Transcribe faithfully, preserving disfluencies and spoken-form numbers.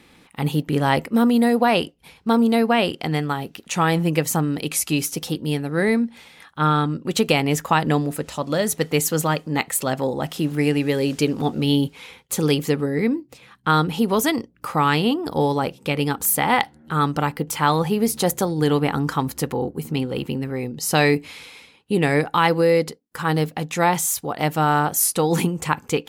And he'd be like, Mummy, no, wait. Mummy, no, wait. And then like try and think of some excuse to keep me in the room, um, which again is quite normal for toddlers. But this was like next level. Like he really, really didn't want me to leave the room. Um, he wasn't crying or like getting upset, um, but I could tell he was just a little bit uncomfortable with me leaving the room. So, you know, I would kind of address whatever stalling tactic